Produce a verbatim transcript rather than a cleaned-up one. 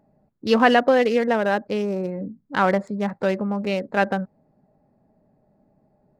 Y ojalá poder ir, la verdad, eh, ahora sí ya estoy como que tratando.